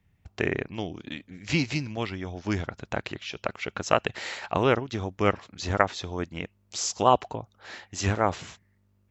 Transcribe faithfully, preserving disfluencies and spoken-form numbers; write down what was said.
Ну, він, він може його виграти, так, якщо так вже казати. Але Руді Гобер зіграв сьогодні слабко, зіграв